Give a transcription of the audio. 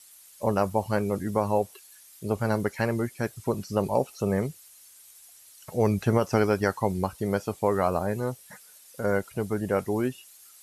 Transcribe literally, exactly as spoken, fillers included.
und am Wochenende und überhaupt. Insofern haben wir keine Möglichkeit gefunden, zusammen aufzunehmen. Und Tim hat zwar gesagt, ja komm, mach die Messefolge alleine, äh, knüppel die da durch.